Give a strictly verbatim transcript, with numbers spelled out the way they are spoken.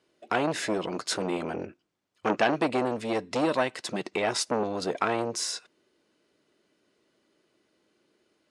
Einführung zu nehmen. Und dann beginnen wir direkt mit ersten Mose eins,